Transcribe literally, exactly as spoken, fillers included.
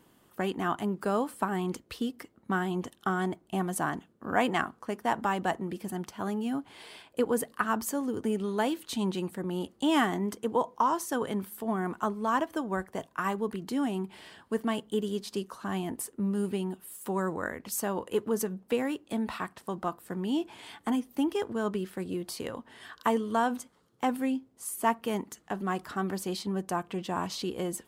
right now and go find Peak Mind on Amazon right now. Click that buy button because I'm telling you, it was absolutely life-changing for me, and it will also inform a lot of the work that I will be doing with my A D H D clients moving forward. So it was a very impactful book for me, and I think it will be for you too. I loved every second of my conversation with Doctor Josh. She is